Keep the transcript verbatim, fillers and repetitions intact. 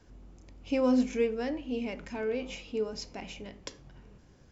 He was driven, he had courage, he was passionate.